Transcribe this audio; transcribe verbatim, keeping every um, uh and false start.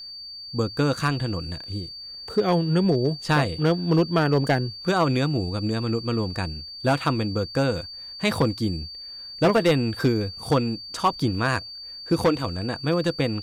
เบอร์เกอร์ข้างถนนน่ะพี่เพื่อเอาเนื้อหมูใช่เนื้อมนุษย์มารวมกันเพื่อเอาเนื้อหมูกับเนื้อมนุษย์มารวมกันแล้วทำเป็นเบอร์เกอร์ให้คนกินแล้วประเด็นคือคนชอบกินมากคือคนแถวนั้นน่ะไม่ว่าจะเป็น